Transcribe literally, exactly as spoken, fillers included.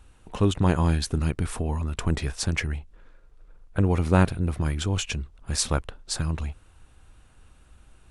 closed my eyes the night before on the twentieth century, and what of that and of my exhaustion, I slept soundly.